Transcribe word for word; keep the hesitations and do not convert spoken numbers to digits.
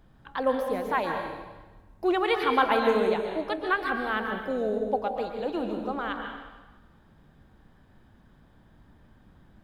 อารมณ์เสียใส่กูยังไม่ได้ทำอะไรเลยอ่ะกูก็นั่งทำงานของกูปกติแล้วอยู่ๆก็มา